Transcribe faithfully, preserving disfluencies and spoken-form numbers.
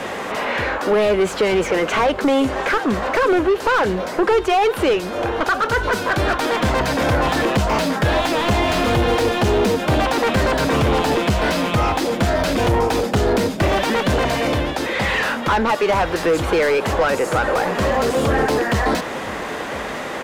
where this journey's going to take me. Come, come, it'll be fun. We'll go dancing. I'm happy to have the boob theory exploded, by the way.